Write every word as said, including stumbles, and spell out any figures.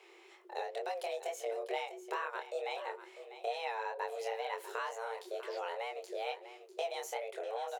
euh, de bonne qualité s'il vous plaît par email. Et euh, bah, vous avez la phrase hein, qui est toujours la même, qui est « Eh bien salut tout le monde,